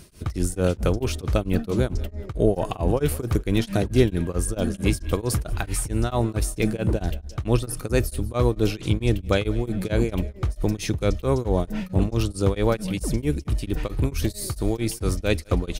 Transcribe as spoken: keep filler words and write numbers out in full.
из-за того, что там нету рэма. О, а Wi-Fi это, конечно, отдельный базар. Здесь просто арсенал на все года. Можно сказать, Subaru даже имеет боевой гарем, с помощью которого он может завоевать весь мир и, телепортнувшись в свой, создать кабачок.